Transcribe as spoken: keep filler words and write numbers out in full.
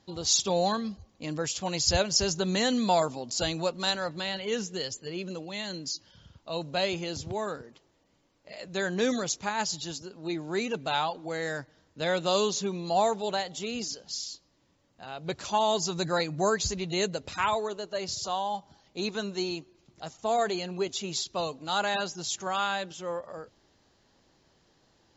the storm. In verse twenty-seven, it says, the men marveled, saying, what manner of man is this, that even the winds obey his word? There are numerous passages that we read about where there are those who marveled at Jesus uh, because of the great works that he did, the power that they saw, even the authority in which he spoke, not as the scribes or, or